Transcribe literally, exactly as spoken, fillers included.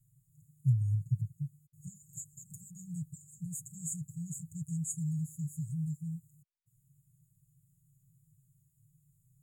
Potenzial für Veränderung.